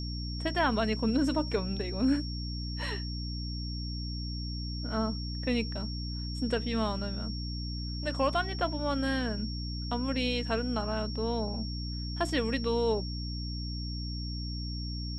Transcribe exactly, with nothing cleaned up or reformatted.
최대한 많이 걷는 수밖에 없는데 이거는. 아, 그니까 진짜 비만 안 오면. 근데 걸어 다니다 보면은 아무리 다른 나라여도 사실 우리도